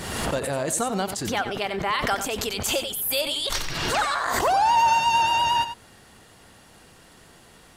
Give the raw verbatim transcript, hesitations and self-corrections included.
But uh, it's not enough to... Help me get him back, I'll take you to Titty City!